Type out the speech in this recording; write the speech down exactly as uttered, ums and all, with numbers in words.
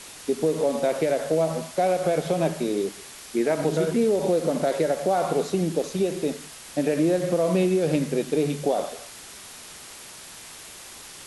que puede contagiar a cuatro, cada persona que, que da positivo puede contagiar a cuatro, cinco, siete, en realidad el promedio es entre tres y cuatro.